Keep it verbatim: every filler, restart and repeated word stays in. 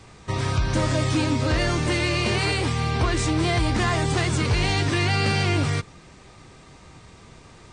То, каким был ты, больше не играет в эти игры.